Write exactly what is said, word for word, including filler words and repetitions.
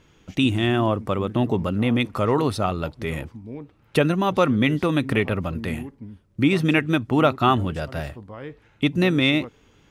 हैं और पर्वतों को बनने में करोड़ों साल लगते हैं। चंद्रमा पर मिनटों में क्रेटर बनते हैं, बीस मिनट में पूरा काम हो जाता है। इतने में